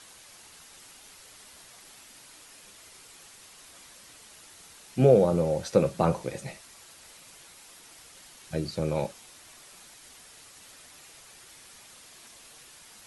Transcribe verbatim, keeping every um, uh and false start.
もうあの、首都のバンコクですね。最初の